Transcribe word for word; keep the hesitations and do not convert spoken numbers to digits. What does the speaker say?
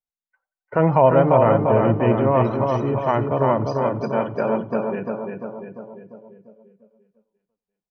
Cynghorem yr awdur i beidio â cholli rhagor o amser gyda'r gelfyddyd.